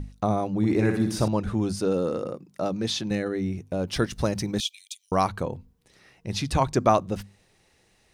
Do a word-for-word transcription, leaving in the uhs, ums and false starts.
Um, we interviewed someone who was a, a missionary, a church planting missionary to Morocco. And she talked about the